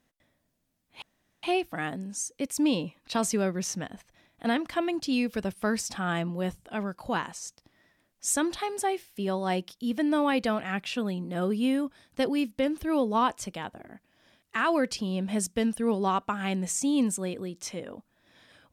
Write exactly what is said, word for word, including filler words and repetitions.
Hey friends, it's me, Chelsea Weber Smith, and I'm coming to you for the first time with a request. Sometimes I feel like, even though I don't actually know you, that we've been through a lot together. Our team has been through a lot behind the scenes lately too.